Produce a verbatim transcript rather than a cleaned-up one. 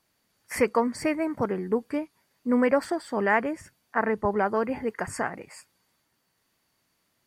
Se conceden por el duque numerosos solares a repobladores de Casares.